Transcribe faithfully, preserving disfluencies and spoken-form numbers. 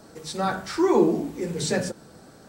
It's not true in the sense